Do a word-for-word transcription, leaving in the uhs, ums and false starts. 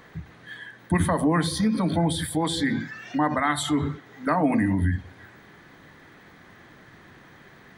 Por favor, sintam como se fosse um abraço da Uniuv.